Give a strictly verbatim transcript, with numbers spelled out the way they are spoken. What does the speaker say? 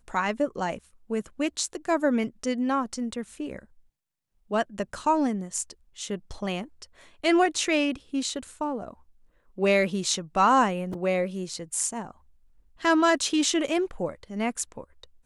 private life with which the government did not interfere, what the colonist should plant, and what trade he should follow, where he should buy and where he should sell, how much he should import and export,